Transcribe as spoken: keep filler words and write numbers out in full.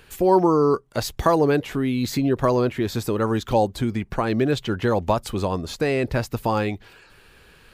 former uh, parliamentary, senior parliamentary assistant, whatever he's called, to the Prime Minister, Gerald Butts, was on the stand testifying.